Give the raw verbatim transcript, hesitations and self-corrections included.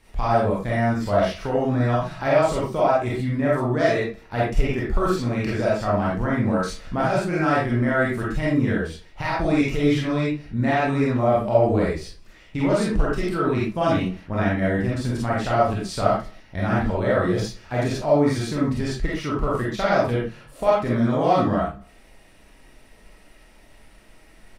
pile of fan slash troll mail. I also thought if you never read it, I'd take it personally because that's how my brain works. My husband and I have been married for ten years. Happily occasionally, madly in love always. He wasn't particularly funny when I married him since my childhood sucked, and I'm hilarious. I just always assumed his picture-perfect childhood fucked him in the long run.